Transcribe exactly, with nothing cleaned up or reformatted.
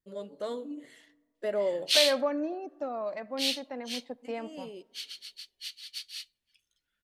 un montón, pero Pero es bonito, es bonito y tenés mucho tiempo. sí,